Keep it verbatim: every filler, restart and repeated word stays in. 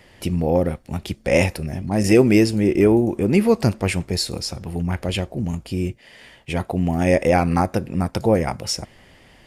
que mora aqui perto, né? Mas eu mesmo, eu, eu nem vou tanto pra João Pessoa, sabe? Eu vou mais pra Jacumã, que Jacumã é, é a nata, nata goiaba, sabe?